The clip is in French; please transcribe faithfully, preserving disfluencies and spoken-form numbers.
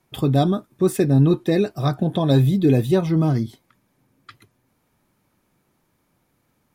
Notre-Dame possède un autel racontant la vie de la Vierge Marie.